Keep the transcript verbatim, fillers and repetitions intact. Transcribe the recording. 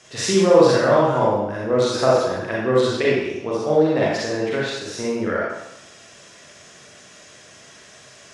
To see Rose in her own home, and Rose's husband, and Rose's baby, was only next in interest to seeing Europe.